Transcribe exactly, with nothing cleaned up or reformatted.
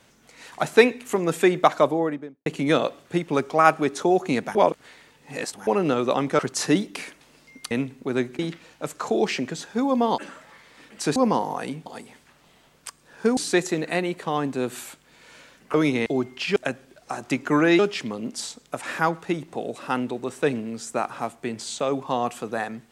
I think from the feedback I've already been picking up, people are glad we're talking about, well, yes, I want to know that I'm going to critique in with a key of caution, because who am I? To who am I? Who sit in any kind of going in or ju- a, a degree of judgment of how people handle the things that have been so hard for them